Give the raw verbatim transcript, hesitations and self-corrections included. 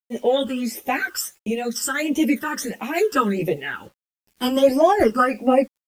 all these facts, you know, scientific facts that I don't even know. And they love it. Like, like